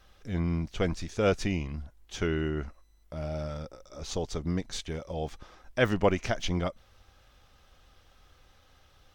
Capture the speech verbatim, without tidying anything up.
in twenty thirteen to uh, a sort of mixture of everybody catching up